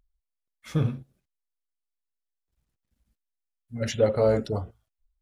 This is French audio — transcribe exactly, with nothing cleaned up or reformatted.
Ouais, je suis d'accord avec toi.